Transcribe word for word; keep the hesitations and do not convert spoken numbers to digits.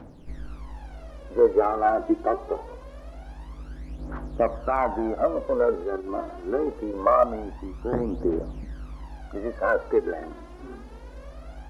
जो जाना कि तत्व सप्तादेहम पुनर्जन्म नहीं थी माँ नहीं थी कौन थे। This is Sanskrit language.